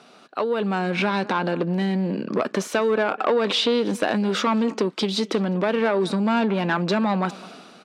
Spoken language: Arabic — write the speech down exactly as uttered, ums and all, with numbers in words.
أول ما رجعت على لبنان وقت الثورة، أول شيء سألني شو عملت وكيف جيتي من برا وزمال يعني عم جمعوا